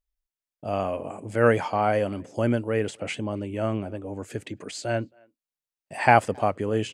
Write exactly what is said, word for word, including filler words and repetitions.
uh, very high unemployment rate, especially among the young. I think over fifty percent, half the population